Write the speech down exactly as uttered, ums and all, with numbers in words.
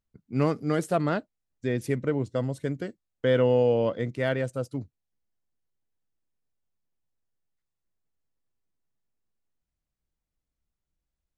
No, no está mal, eh, siempre buscamos gente, pero ¿en qué área estás tú?